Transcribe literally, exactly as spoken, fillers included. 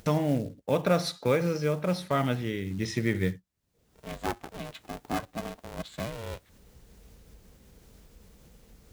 são outras coisas e outras formas de, de se viver. Exatamente, concordo também com você.